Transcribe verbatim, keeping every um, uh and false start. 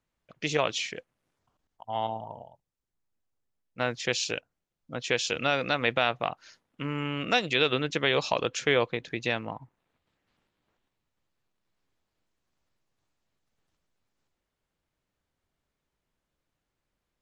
必须要去。哦，那确实，那确实，那那没办法。嗯，那你觉得伦敦这边有好的 trail 可以推荐吗？